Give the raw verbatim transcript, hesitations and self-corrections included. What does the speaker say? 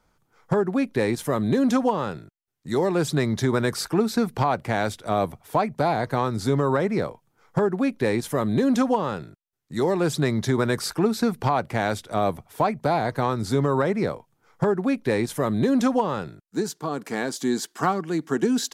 Heard weekdays from noon to one. You're listening to an exclusive podcast of Fight Back on Zoomer Radio. Heard weekdays from noon to one. You're listening to an exclusive podcast of Fight Back on Zoomer Radio. Heard weekdays from noon to one. This podcast is proudly produced